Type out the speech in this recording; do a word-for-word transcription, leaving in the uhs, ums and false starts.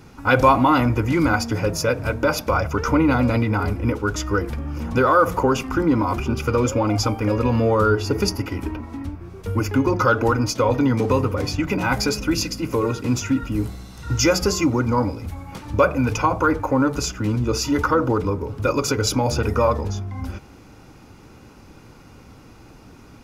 I bought mine, the Viewmaster headset, at Best Buy for twenty-nine ninety-nine, and it works great. There are, of course, premium options for those wanting something a little more sophisticated. With Google Cardboard installed in your mobile device, you can access three sixty photos in Street View just as you would normally. But in the top right corner of the screen, you'll see a Cardboard logo that looks like a small set of goggles.